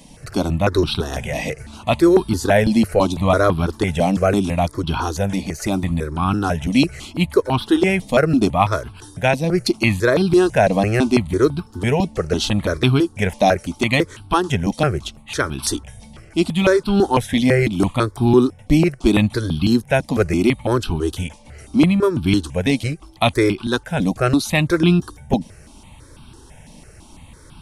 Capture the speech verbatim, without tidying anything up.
ਕਰਨ ਦਾ ਦੋਸ਼ ਲਾਇਆ ਗਿਆ ਹੈ ਅਤੇ ਉਹ ਇਜ਼ਰਾਈਲ ਦੀ ਫੌਜ ਦੁਆਰਾ ਵਰਤੇ ਜਾਣ ਵਾਲੇ ਲੜਾਕੂ ਜਹਾਜ਼ਾਂ ਦੇ ਹਿੱਸਿਆਂ ਦੇ ਨਿਰਮਾਣ ਨਾਲ ਜੁੜੀ ਇੱਕ ਆਸਟ੍ਰੇਲੀਆਈ ਫਰਮ ਦੇ ਬਾਹਰ ਗਾਜ਼ਾ ਵਿੱਚ ਇਜ਼ਰਾਈਲ ਦੀਆਂ ਕਾਰਵਾਈਆਂ ਦੇ ਵਿਰੁੱਧ ਵਿਰੋਧ ਪ੍ਰਦਰਸ਼ਨ ਕਰਦੇ ਹੋਏ ਗ੍ਰਿਫਤਾਰ ਕੀਤੇ ਗਏ ਪੰਜ ਲੋਕਾਂ ਵਿੱਚ ਸ਼ਾਮਿਲ ਸੀ। ਇੱਕ ਜੁਲਾਈ ਤੋਂ ਆਸਟ੍ਰੇਲੀਆਈ ਲੋਕਾਂ ਕੋਲ ਪੇਡ ਪੈਰੈਂਟਲ ਲੀਵ ਤੱਕ ਵਧੇਰੇ ਪਹੁੰਚ ਹੋਵੇਗੀ, ਮਿਨੀਮਮ ਵੇਜ ਵਧੇਗੀ ਅਤੇ ਲੱਖਾਂ ਲੋਕਾਂ ਨੂੰ ਸੈਂਟਰਲਿੰਕ